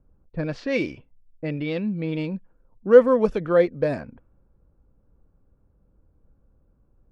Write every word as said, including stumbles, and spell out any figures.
Tennessee, Indian, meaning river with a great bend.